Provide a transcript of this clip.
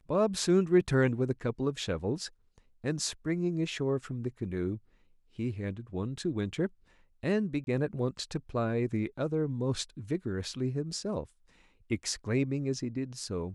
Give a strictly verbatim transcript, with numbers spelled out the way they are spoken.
Bob soon returned with a couple of shovels, and springing ashore from the canoe, he handed one to Winter, and began at once to ply the other most vigorously himself, exclaiming as he did so,